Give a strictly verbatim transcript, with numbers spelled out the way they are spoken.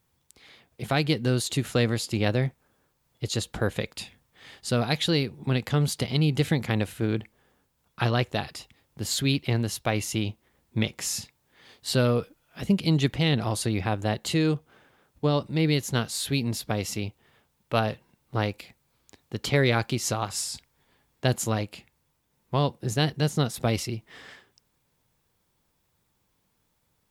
If I get those two flavors together, it's just perfect. So actually, when it comes to any different kind of food, I like that, the sweet and the spicy mix. So I think in Japan also you have that too. Well, maybe it's not sweet and spicy, but like the teriyaki sauce, that's like, well, is that, that's not spicy.